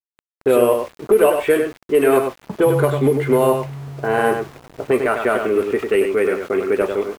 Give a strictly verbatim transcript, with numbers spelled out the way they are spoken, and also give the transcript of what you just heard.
So, good option, you know, don't cost much more. Um, I think I charge another fifteen quid or twenty quid or something.